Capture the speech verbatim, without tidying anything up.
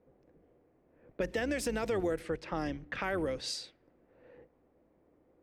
But then there's another word for time, kairos.